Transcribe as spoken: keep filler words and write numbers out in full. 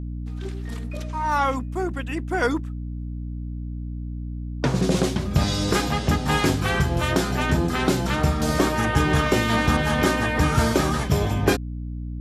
Oh, poopity poop!